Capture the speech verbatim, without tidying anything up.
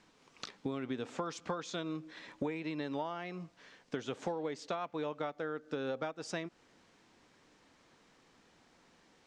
We want to be the first person waiting in line. There's a four-way stop. We all got there at the, about the same